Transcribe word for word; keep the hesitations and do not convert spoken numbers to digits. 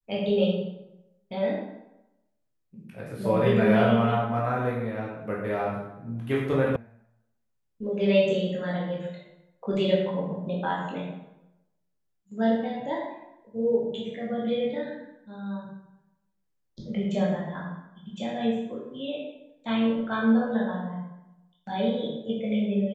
है कि नहीं? है ना? अच्छा सॉरी ना यार, मना मम्मी। मना लेंगे यार बर्थडे आज। गिफ्ट तो मेरे मुझे नहीं चाहिए तुम्हारा गिफ्ट, खुद ही रखो अपने पास में। इस बार क्या था, वो किसका बर्थडे था? हाँ, ऋचा का था। ऋचा का इसको ये टाइम काम दम लगा रहा है भाई। इतने दिन में